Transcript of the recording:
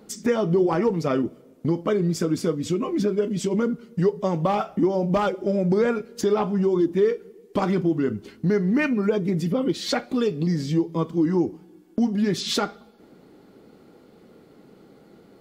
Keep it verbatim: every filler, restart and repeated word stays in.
ministère de royaume ça yo. Nous pas de ministère de service. Non, ministère de service même, yo en bas, yo en bas, ombrelle, c'est là pour yo arrêter, pas de problème. Mais même le gen dit avec chaque l'église yo entre yo ou bien chaque